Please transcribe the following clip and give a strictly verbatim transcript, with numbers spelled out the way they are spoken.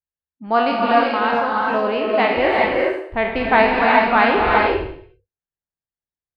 molecular mass of fluorine, that is thirty-five point five.